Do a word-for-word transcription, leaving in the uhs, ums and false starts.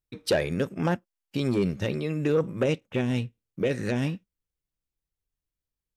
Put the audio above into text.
chảy nước mắt khi nhìn thấy những đứa bé trai, bé gái